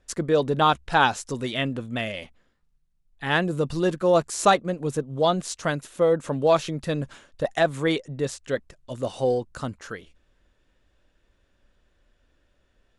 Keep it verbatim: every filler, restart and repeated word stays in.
The bill did not pass till the end of May, and the political excitement was at once transferred from Washington to every district of the whole country.